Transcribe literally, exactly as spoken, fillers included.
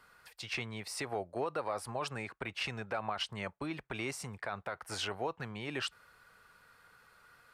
В течение всего года возможны их причины домашняя пыль, плесень, контакт с животными или что